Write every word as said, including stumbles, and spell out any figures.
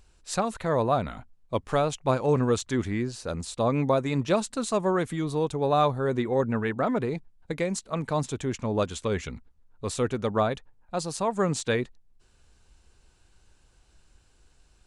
South Carolina, oppressed by onerous duties and stung by the injustice of a refusal to allow her the ordinary remedy against unconstitutional legislation, asserted the right, as a sovereign state,